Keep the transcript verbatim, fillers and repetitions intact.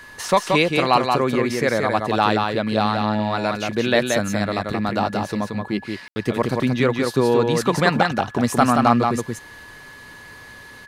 So, so che, che tra l'altro, l'altro ieri sera eravate live qui a Milano all'Arcibellezza, non era la prima data, insomma, con cui avete portato in giro questo disco. Come è andata? Come stanno andando questi?